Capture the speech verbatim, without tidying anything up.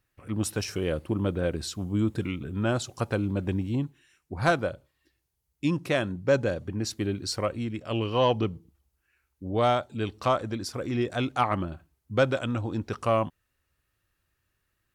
المستشفيات والمدارس وبيوت الناس وقتل المدنيين. وهذا إن كان بدأ بالنسبة للإسرائيلي الغاضب وللقائد الإسرائيلي الأعمى بدأ أنه انتقام